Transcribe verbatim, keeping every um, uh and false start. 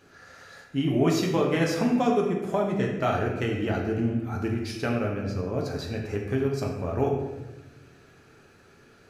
이 오십억에 성과급이 포함이 됐다, 이렇게 이 아들이, 아들이 주장을 하면서 자신의 대표적 성과로